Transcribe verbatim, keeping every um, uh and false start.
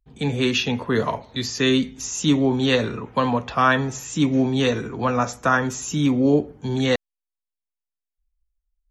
in Haitian Creole. You say siwo miel. One more time, siwo miel. One last time, siwo miel.